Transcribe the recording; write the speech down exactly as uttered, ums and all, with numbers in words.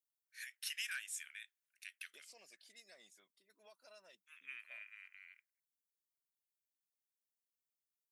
きりないんすよね、結局。いや、そうなんですよ。きりないんですよ。結局わからないっていうか。